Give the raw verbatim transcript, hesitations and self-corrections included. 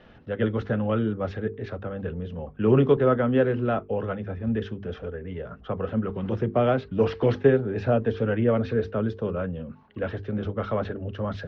ya que el coste anual va a ser exactamente el mismo. Lo único que va a cambiar es la organización de su tesorería. O sea, por ejemplo, con doce pagas, los costes de esa tesorería van a ser estables todo el año y la gestión de su caja va a ser mucho más sencilla.